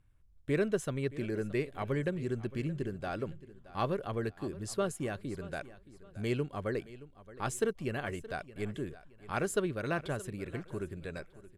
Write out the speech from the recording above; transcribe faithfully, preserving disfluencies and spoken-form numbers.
பிறந்த சமயத்திலிருந்தே அவளிடம் இருந்து பிரிந்திருந்தாலும் அவர் அவளுக்கு விசுவாசியாக இருந்தார், மேலும் அவளை அஸ்ரத் என அழைத்தார் என்று அரசவை வரலாற்றாசிரியர்கள் கூறுகின்றனர்.